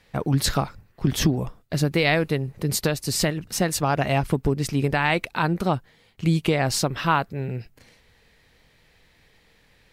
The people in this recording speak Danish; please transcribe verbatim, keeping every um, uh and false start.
er ultrakultur. Altså det er jo den, den største salg, salgsvare, der er for Bundesligaen. Der er ikke andre ligaer, som har den